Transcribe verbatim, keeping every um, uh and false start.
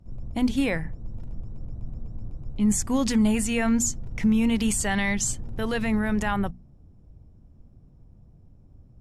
and here. In school gymnasiums, community centers, the living room down the